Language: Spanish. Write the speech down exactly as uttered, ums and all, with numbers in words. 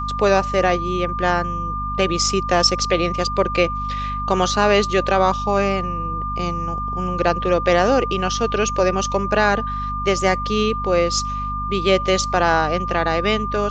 puedo hacer allí en plan de visitas, experiencias, porque como sabes yo trabajo en, en un gran tour operador y nosotros podemos comprar desde aquí pues billetes para entrar a eventos,